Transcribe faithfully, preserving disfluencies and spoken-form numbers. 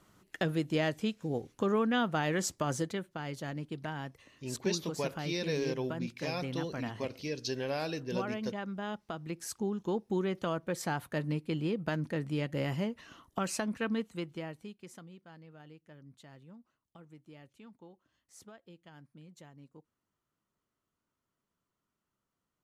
विद्यार्थी को corona virus positive पाए जाने के बाद in questo quartiere era ubicato il quartier generale della Warragamba public school को पूरे तौर पर साफ करने के लिए बंद कर दिया गया है और संक्रमित विद्यार्थी के समीप आने वाले कर्मचारियों और विद्यार्थियों को स्व एकांत में जाने को